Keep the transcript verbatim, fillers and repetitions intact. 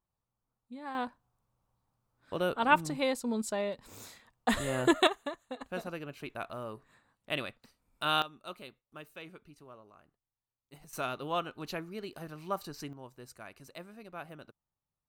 Yeah. Although I'd have mm, to hear someone say it. Yeah. Depends how they're going to treat that O. Anyway. Um, okay, my favourite Peter Weller line. It's uh, the one which I really... I'd love to have seen more of this guy, because everything about him at the